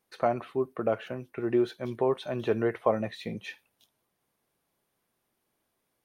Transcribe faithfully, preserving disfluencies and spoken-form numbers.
expand food production to reduce imports and generate foreign exchange.